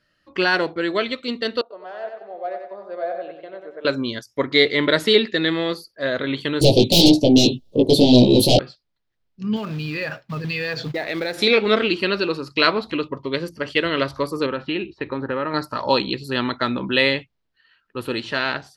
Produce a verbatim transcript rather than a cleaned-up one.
Claro, pero igual yo que intento tomar como varias cosas de varias religiones, hacer las mías, porque en Brasil tenemos eh, religiones africanas también, creo que son los árabes. No, ni idea, no tenía idea de eso. Ya, en Brasil algunas religiones de los esclavos que los portugueses trajeron a las costas de Brasil se conservaron hasta hoy, y eso se llama candomblé, los orixás.